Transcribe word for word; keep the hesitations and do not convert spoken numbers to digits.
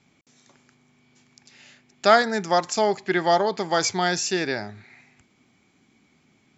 тайны дворцовых переворотов восьмая серия